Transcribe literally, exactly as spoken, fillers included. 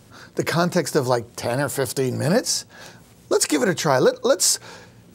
the context of like ten or fifteen minutes? Let's give it a try. Let, let's